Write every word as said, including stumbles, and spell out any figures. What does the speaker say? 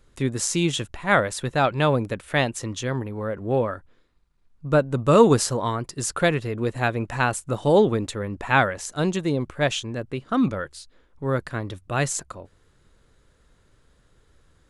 through the siege of Paris without knowing that France and Germany were at war. But the bow whistle aunt is credited with having passed the whole winter in Paris under the impression that the Humberts were a kind of bicycle.